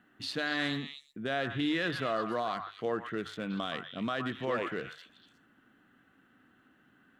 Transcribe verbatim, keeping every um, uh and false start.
saying that he is our rock, fortress, and might, a mighty fortress. Right.